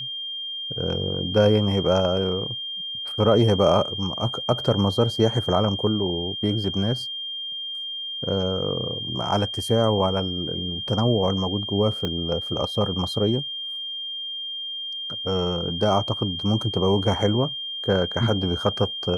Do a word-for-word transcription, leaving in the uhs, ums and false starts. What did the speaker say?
آه، ده يعني هيبقى، في رأيي هيبقى أك- أكتر مزار سياحي في العالم كله بيجذب ناس، آه، على اتساعه وعلى ال- التنوع الموجود جواه في ال- في الآثار المصرية. آه، ده أعتقد ممكن تبقى وجهة حلوة ك- كحد بيخطط